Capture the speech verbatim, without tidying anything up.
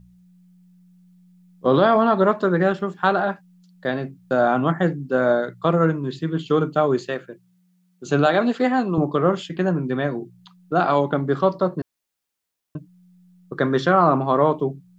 والله وانا جربت قبل كده اشوف حلقه كانت آه، عن واحد آه، قرر انه يسيب الشغل بتاعه ويسافر. بس اللي عجبني فيها انه ما قررش كده من دماغه. لا، هو كان بيخطط وكان بيشتغل على مهاراته